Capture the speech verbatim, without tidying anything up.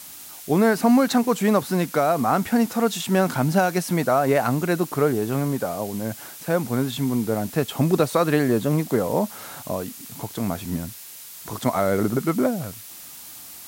오늘 선물 창고 주인 없으니까 마음 편히 털어주시면 감사하겠습니다. 예, 안 그래도 그럴 예정입니다. 오늘 사연 보내주신 분들한테 전부 다 쏴드릴 예정이고요. 어, 걱정 마시면 걱정 아